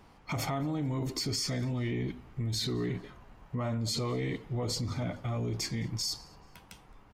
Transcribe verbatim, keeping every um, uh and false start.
Her family moved to Saint Louis, Missouri when Zoe was in her early teens.